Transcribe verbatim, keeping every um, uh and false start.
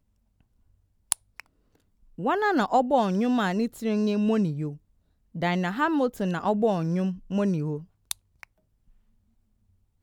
Wana na ọbọ nnwom a ne tiri nye Moniyo. Dinah Hamilton na ọbọ nnwom Moniyo.